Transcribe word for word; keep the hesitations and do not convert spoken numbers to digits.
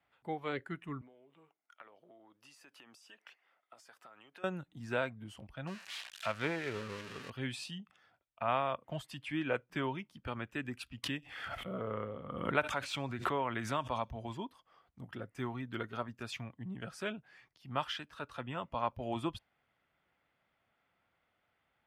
convaincu tout le monde. Alors au dix-septième siècle, un certain Newton, Isaac de son prénom, avait euh, réussi à constituer la théorie qui permettait d'expliquer euh, l'attraction des corps les uns par rapport aux autres, donc la théorie de la gravitation universelle, qui marchait très très bien par rapport aux obstacles.